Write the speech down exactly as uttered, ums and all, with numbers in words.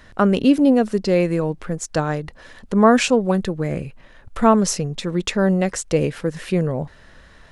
On the evening of the day the old prince died, the marshal went away, promising to return next day for the funeral.